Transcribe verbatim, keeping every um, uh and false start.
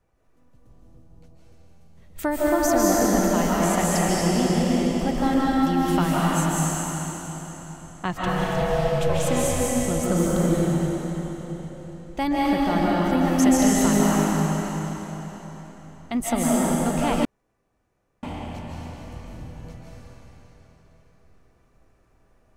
For a closer look at the files sent to the click on View Files. After that, choices, close the window. Then click on Clean Up System File and select OK.